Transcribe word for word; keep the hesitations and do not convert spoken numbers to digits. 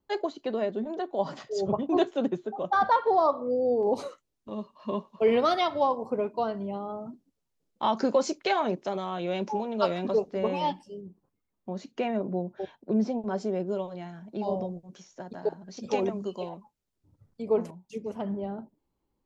떼고 싶기도 해. 좀 힘들 것 같아. 좀 막 힘들 수도 있을 것 같아. 싸다고 하고 얼마냐고 하고 그럴 거 아니야. 아, 그거 쉽게 하면 있잖아. 여행 부모님과 아, 여행 갔을 때. 그거 해야지. 어, 쉽게 하면 뭐 음식 맛이 왜 그러냐. 이거 어, 너무 비싸다. 이거, 쉽게 하면 그거. 이걸 돈 어. 주고 샀냐.